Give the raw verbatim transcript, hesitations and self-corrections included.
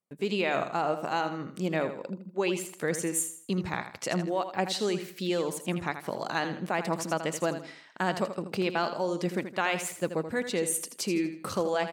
video of, um, you know, waste versus impact and what actually feels impactful. And Vi talks about this when uh, talking about all the different dice that were purchased to collect